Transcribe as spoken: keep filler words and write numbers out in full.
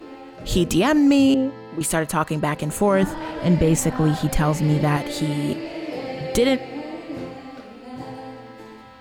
He D M'd me, we started talking back and forth, and basically he tells me that he didn't